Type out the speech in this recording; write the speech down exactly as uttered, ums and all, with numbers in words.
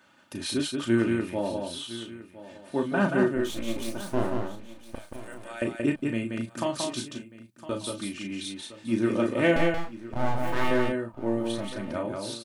This is clearly false. For matter it may be constituted of some species, either of air, fire, or of something else,